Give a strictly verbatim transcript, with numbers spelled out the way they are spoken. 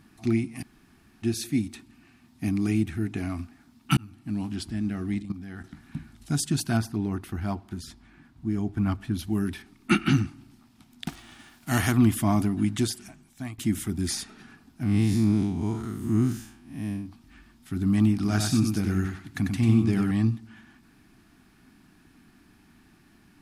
at his feet and laid her down. And we'll just end our reading there. Let's just ask the Lord for help as we open up his word. Our Heavenly Father, we just thank you for this amazing and for the many lessons that are contained therein.